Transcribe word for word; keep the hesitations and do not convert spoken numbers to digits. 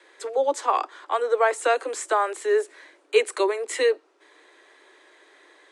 water. Under the right circumstances, it's going to